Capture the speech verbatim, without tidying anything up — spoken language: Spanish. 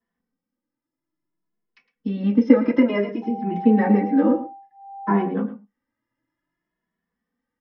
Y decían que tenía dieciséis mil finales, ¿no? Ay, no.